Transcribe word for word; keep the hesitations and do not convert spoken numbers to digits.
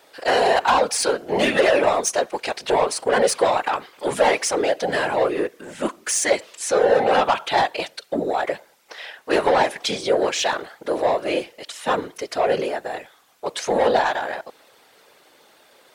Eh, alltså, nu är jag ju anställd på Katedralskolan i Skara och verksamheten här har ju vuxit, så nu har jag varit här ett år. Och jag var här för tio år sedan. Då var vi ett femtiotal elever och två lärare.